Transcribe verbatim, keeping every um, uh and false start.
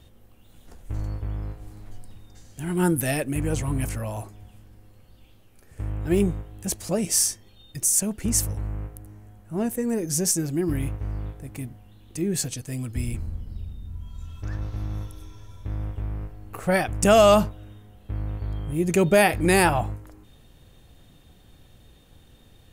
Never mind that. Maybe I was wrong after all. I mean, this place, it's so peaceful. The only thing that exists in his memory that could do such a thing would be... Crap, duh! We need to go back now.